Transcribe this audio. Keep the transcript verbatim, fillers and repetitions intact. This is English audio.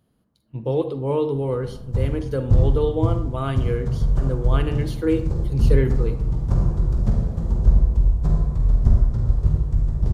Both world wars damaged the Moldolwan vineyards and the wine industry considerably.